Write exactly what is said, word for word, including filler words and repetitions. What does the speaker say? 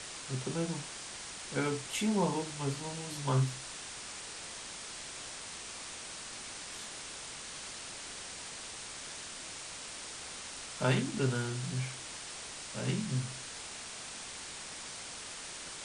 Eu também não. Eu tinha uma luva, mas não uso mais. Ainda, né? Ainda.